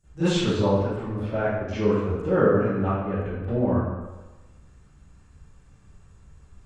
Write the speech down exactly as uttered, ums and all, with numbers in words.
This resulted from the fact that George the Third had not yet been born.